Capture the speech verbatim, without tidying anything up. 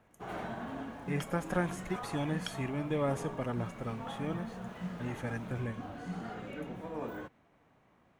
Estas transcripciones sirven de base para las traducciones a diferentes lenguas.